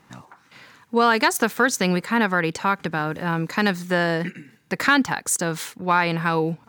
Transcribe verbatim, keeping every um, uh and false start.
No. Well, I guess the first thing we kind of already talked about, um, kind of the the context of why and how